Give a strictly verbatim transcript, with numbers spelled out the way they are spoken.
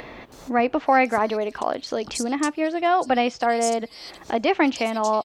right before I graduated college, so like two and a half years ago, but I started a different channel